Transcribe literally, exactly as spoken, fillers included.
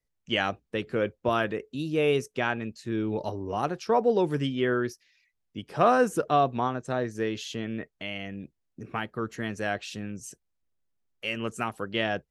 Yeah, they could. But E A has gotten into a lot of trouble over the years because of monetization and microtransactions. And let's not forget,